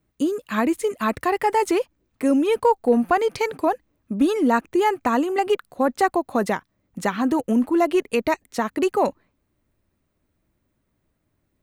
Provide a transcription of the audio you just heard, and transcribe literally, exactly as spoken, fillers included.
ᱤᱧ ᱟᱹᱲᱤᱥᱤᱧ ᱟᱴᱠᱟᱨ ᱟᱠᱟᱫᱟ ᱡᱮ ᱠᱟᱹᱢᱤᱭᱟᱹ ᱠᱚ ᱠᱳᱢᱯᱟᱱᱤ ᱴᱷᱮᱱ ᱠᱷᱚᱱ ᱵᱤᱱ ᱞᱟᱹᱠᱛᱤᱭᱟᱱ ᱛᱟᱹᱞᱤᱢ ᱞᱟᱹᱜᱤᱫ ᱠᱷᱚᱨᱪᱟ ᱠᱚ ᱠᱷᱚᱡᱟ ᱡᱟᱦᱟᱸ ᱫᱚ ᱩᱱᱠᱩ ᱞᱟᱹᱜᱤᱫ ᱮᱴᱟᱜ ᱪᱟᱹᱠᱨᱤ ᱠᱚ